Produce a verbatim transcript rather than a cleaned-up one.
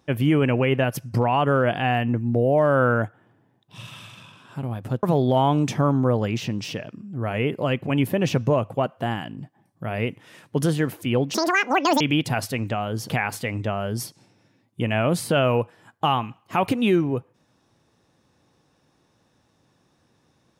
of you in a way that's broader and more, how do I put it, of a long-term relationship, right? Like when you finish a book, what then, right? Well, does your field change a lot? Lord knows it. A B testing does, casting does, you know? So um, how can you